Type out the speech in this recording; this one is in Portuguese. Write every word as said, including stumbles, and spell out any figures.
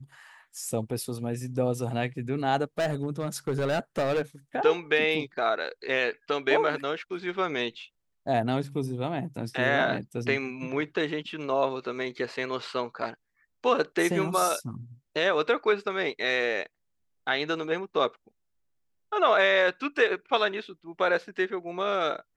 São pessoas mais idosas, né? Que do nada perguntam umas coisas aleatórias. Eu fico, cara, Também, tipo, cara, é, também, pô, mas não exclusivamente. é, não exclusivamente, não É, exclusivamente. tem Assim, muita gente nova também que é sem noção, cara. Pô, teve sem uma. noção. É, outra coisa também, é, ainda no mesmo tópico. Ah, não, é, tu te... falar nisso, tu parece que teve alguma